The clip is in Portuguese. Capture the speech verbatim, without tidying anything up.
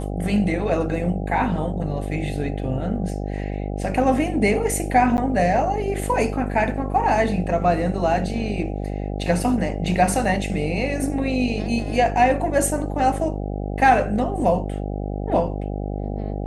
vendeu, ela ganhou um carrão quando ela fez dezoito anos. Só que ela vendeu esse carrão dela e foi com a cara e com a coragem, trabalhando lá de, de, garçonete, de garçonete mesmo. E, e, e Uhum. aí eu conversando com ela, falou, cara, não volto, não volto. Uhum.